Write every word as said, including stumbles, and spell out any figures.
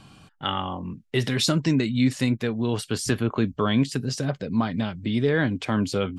Um, is there something that you think that Will specifically brings to the staff that might not be there in terms of